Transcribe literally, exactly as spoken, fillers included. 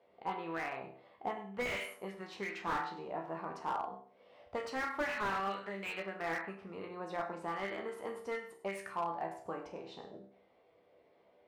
anyway. And this is the true tragedy of the hotel. The term for how the Native American community was represented in this instance is called exploitation.